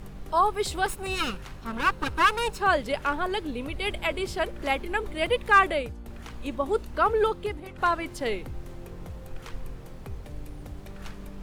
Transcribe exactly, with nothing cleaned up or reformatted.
अविश्वसनीय! हमरा पता नहि छल जे अहाँ लग limited edition platinum credit card अछि। ई बहुत कम लोकके भेट पाबैत छै।